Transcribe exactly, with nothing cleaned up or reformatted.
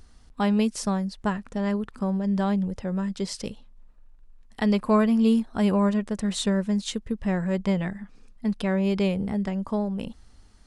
I made signs back that I would come and dine with Her Majesty, and accordingly I ordered that her servants should prepare her dinner, and carry it in, and then call me.